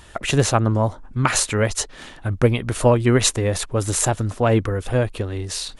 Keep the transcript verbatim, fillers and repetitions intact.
capture this animal, master it, and bring it before Eurystheus was the seventh labour of Hercules.